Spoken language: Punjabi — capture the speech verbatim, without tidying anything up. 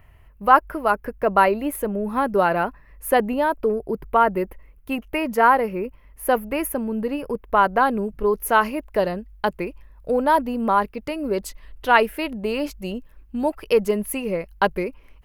ਵੱਖ ਵੱਖ ਕਬਾਇਲੀ ਸਮੂਹਾਂ ਦੁਆਰਾ ਸਦੀਆਂ ਤੋਂ ਉਤਪਾਦਿਤ ਕੀਤੇ ਜਾ ਰਹੇ ਸਵਦੇ ਸਮੁੰਦਰੀ ਉਤਪਾਦਾਂ ਨੂੰ ਪ੍ਰੋਤਸਾਹਿਤ ਕਰਨ ਅਤੇ ਉਨ੍ਹਾਂ ਦੀ ਮਾਰਕੀਟਿੰਗ ਵਿੱਚ ਟ੍ਰਾਈਫੈੱਡ ਦੇਸ਼ ਦੀ ਮੁੱਖ ਏਜੰਸੀ ਹੈ ਅਤੇ